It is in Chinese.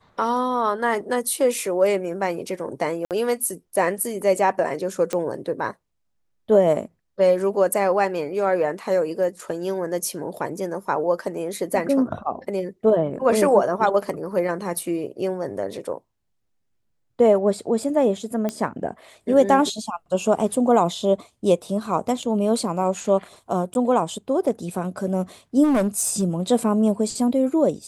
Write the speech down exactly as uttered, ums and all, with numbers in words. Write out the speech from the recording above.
哦，那那确实我也明白你这种担忧，因为自咱自己在家本来就说中文，对吧？对，对，如果在外面幼儿园它有一个纯英文的启蒙环境的话，我肯定是会赞成的，更好。肯定。如果对我也会是我的话，我肯定会让他去英文的这种。对，我我现在也是这么想的，因为当嗯时想着说，哎，中国老师也挺好，但是我没有想到说，呃，中国老师多的地方，可能英文启蒙这方面会相对弱一些。